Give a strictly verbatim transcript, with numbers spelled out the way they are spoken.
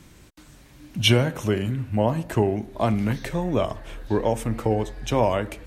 Jacqueline, Michael, and Nicola were often called Jark.